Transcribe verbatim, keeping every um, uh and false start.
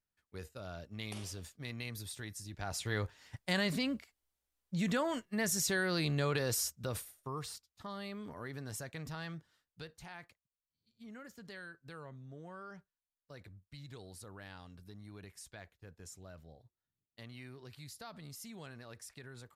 with uh, names of names of streets as you pass through. And I think you don't necessarily notice the first time or even the second time, but Tack, you notice that there there are more like beetles around than you would expect at this level. And you like you stop and you see one and it like skitters across